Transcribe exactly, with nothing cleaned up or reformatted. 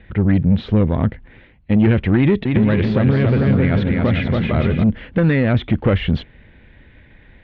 to read in Slovak, and you have to read it and write a summary of it, and they ask you questions about it, and then they ask you questions.